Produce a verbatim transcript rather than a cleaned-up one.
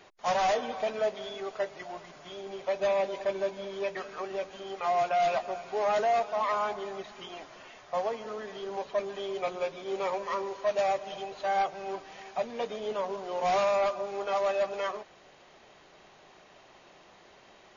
أرأيت الذي يكذب بالدين فذلك الذي يدع اليتيم ولا يحض على طعام المسكين فويل للمصلين الذين هم عن صلاتهم ساهون الذين هم يراءون ويمنعون